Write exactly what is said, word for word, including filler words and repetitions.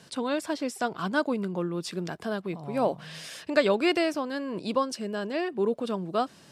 정을 사실상 안 하고 있는 걸로 지금 나타나고 있고요. 어. 그러니까 여기에 대해서는 이번 재난을 모로코 정부가